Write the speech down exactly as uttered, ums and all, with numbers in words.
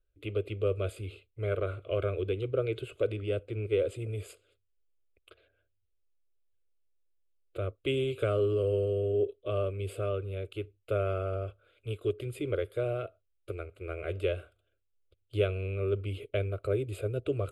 tiba-tiba masih merah, orang udah nyebrang itu suka diliatin kayak sinis. Tapi kalau uh, misalnya kita ngikutin sih mereka tenang-tenang aja. Yang lebih enak lagi di sana tuh